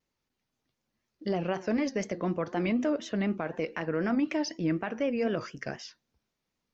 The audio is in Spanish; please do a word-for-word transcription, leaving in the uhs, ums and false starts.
Las razones de este comportamiento son en parte agronómicas y en parte biológicas.